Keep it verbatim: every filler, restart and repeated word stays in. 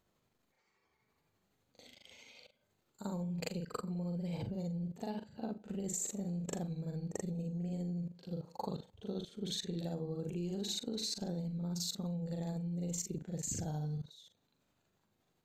Aunque como desventaja presentan mantenimientos costosos y laboriosos, además son grandes y pesados.